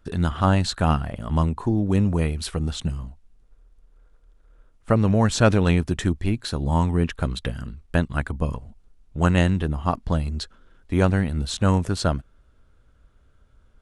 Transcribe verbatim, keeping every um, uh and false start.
in the high sky among cool wind waves from the snow. From the more southerly of the two peaks, a long ridge comes down, bent like a bow, one end in the hot plains, the other in the snow of the summit.